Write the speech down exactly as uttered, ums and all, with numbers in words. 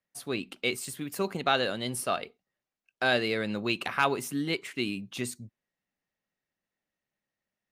This week. It's just we were talking about it on Insight earlier in the week, how it's literally just